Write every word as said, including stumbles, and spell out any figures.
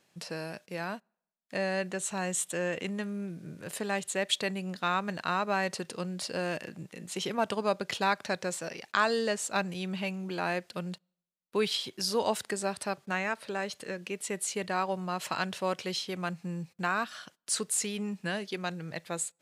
ja. Äh, das heißt, äh, in einem vielleicht selbstständigen Rahmen arbeitet und äh, sich immer darüber beklagt hat, dass äh, alles an ihm hängen bleibt und wo ich so oft gesagt habe, naja, vielleicht äh, geht es jetzt hier darum, mal verantwortlich jemanden nachzuziehen, ne, jemandem etwas